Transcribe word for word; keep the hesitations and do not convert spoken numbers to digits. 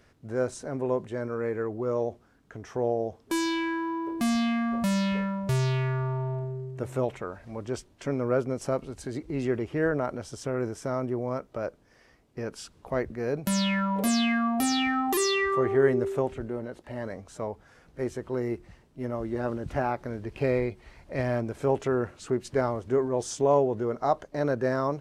this envelope generator will control the filter. And we'll just turn the resonance up so it's easier to hear, not necessarily the sound you want, but it's quite good for hearing the filter doing its panning. So basically, you know, you have an attack and a decay, and the filter sweeps down. Let's do it real slow. We'll do an up and a down,